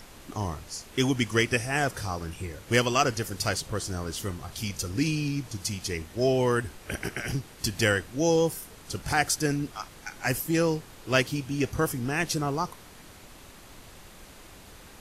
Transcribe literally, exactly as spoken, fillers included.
arms. It would be great to have Colin here. We have a lot of different types of personalities, from Aqib Talib to T J Ward to Derek Wolfe to Paxton. I, I feel like he'd be a perfect match in our locker.